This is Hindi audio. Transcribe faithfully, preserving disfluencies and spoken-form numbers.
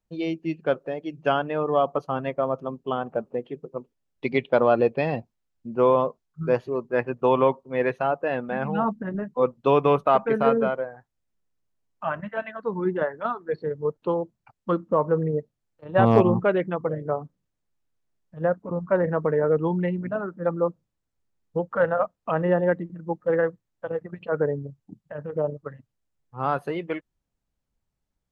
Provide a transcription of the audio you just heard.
यही चीज करते हैं कि जाने और वापस आने का मतलब प्लान करते हैं कि मतलब टिकट करवा लेते हैं। जो हाँ, जैसे जैसे दो लोग मेरे साथ हैं, मैं हूँ, ना पहले और दो दोस्त तो आपके साथ पहले जा रहे हैं। आने जाने का तो हो ही जाएगा, वैसे वो तो कोई प्रॉब्लम नहीं है। पहले आपको रूम हाँ। का देखना पड़ेगा। पहले आपको रूम का देखना पड़ेगा, अगर रूम नहीं मिला तो फिर हम लोग बुक करना, आने जाने का टिकट बुक करेगा करा के भी क्या करेंगे, ऐसा करना पड़ेगा। हाँ सही, बिल्कुल।